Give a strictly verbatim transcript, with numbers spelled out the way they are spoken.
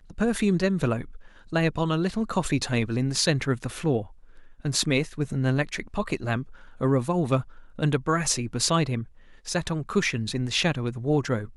The perfumed envelope lay upon a little coffee table in the centre of the floor, and Smith, with an electric pocket lamp, a revolver, and a brassey beside him, sat on cushions in the shadow of the wardrobe.